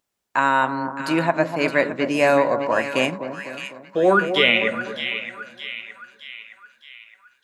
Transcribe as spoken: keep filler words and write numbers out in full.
Um, do you have a favorite video or board game? Board game.